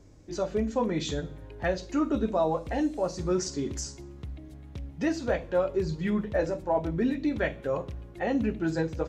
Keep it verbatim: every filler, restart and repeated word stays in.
bits of information has two to the power n possible states. This vector is viewed as a probability vector and represents the